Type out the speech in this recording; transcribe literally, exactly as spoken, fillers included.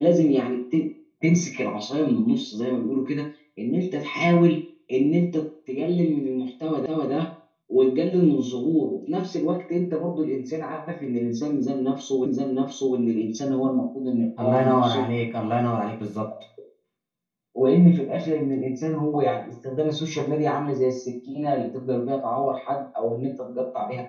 لازم يعني ت- تمسك العصايه من النص زي ما بيقولوا كده، ان انت تحاول ان انت تقلل من المحتوى ده وتقلل من ظهوره. وفي نفس الوقت انت برضو الانسان عارف ان الانسان ميزان نفسه، وميزان نفسه وان الانسان هو المفروض انه الله يطور ينور نفسه. عليك، الله ينور عليك، بالظبط. وان في الاخر ان الانسان هو يعني استخدام السوشيال ميديا عامله زي السكينه اللي تقدر بيها تعور حد او ان انت تقطع بيها